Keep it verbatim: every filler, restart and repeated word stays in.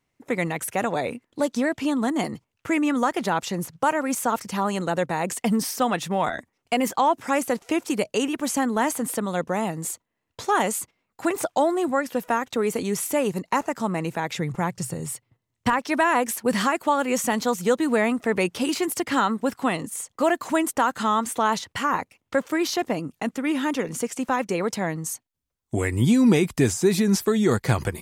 for your next getaway, like European linen, premium luggage options, buttery soft Italian leather bags, and so much more. And is all priced at fifty to eighty percent less than similar brands. Plus, Quince only works with factories that use safe and ethical manufacturing practices. Pack your bags with high-quality essentials you'll be wearing for vacations to come with Quince. Go to quince.com slash pack for free shipping and three sixty-five day returns. When you make decisions for your company,